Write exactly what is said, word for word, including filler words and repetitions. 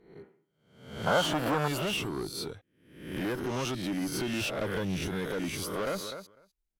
Наши гены изнашиваются, клетка может делиться лишь ограниченное количество раз.